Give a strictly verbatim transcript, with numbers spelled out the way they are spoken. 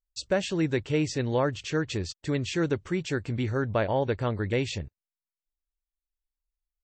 Especially the case in large churches, to ensure the preacher can be heard by all the congregation.